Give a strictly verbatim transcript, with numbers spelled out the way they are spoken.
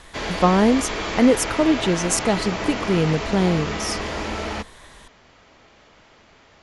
vines, and its cottages are scattered thickly in the plains.